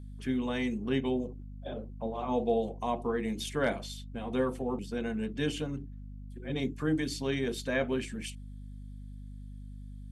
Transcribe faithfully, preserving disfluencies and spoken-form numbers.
two-lane legal allowable operating stress. Now, therefore, that in addition to any previously established restrictions